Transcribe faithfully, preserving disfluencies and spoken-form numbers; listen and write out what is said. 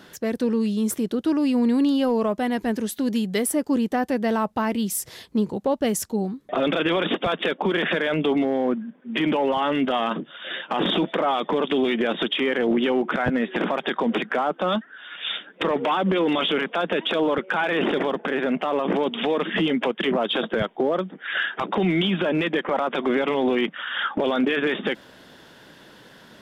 Expertului Institutului Uniunii Europene pentru Studii de Securitate de la Paris, Nicu Popescu. Într-adevăr, situația cu referendumul din Olanda asupra acordului de asociere U E-Ucraina este foarte complicată. Probabil majoritatea celor care se vor prezenta la vot vor fi împotriva acestui acord. Acum miza nedeclarată a guvernului olandez este